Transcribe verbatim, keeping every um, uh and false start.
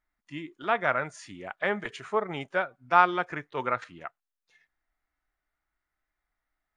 la garanzia è invece fornita dalla crittografia.